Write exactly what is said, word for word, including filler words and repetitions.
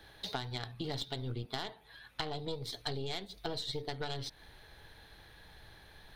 Espanya i l'espanyolitat, elements aliens a la societat valenciana.